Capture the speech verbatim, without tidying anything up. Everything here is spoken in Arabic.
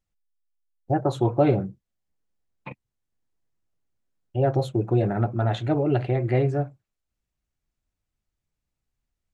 هي تسويقيا. هي تسويقيا، انا ما انا عشان كده بقول لك هي الجايزه.